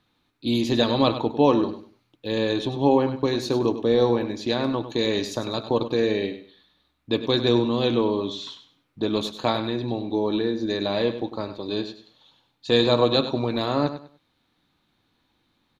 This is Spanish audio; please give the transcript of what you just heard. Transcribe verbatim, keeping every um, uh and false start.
y se llama Marco Polo. Eh, es un joven pues europeo veneciano que está en la corte de, de, pues, de uno de los, de los canes mongoles de la época, entonces se desarrolla como en Athens